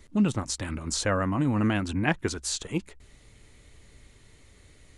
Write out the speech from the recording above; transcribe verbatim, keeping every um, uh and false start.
One does not stand on ceremony when a man's neck is at stake.